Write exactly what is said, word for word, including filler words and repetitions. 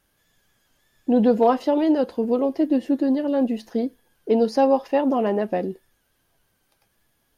Nous devons affirmer notre volonté de soutenir l'industrie et nos savoir-faire dans la navale.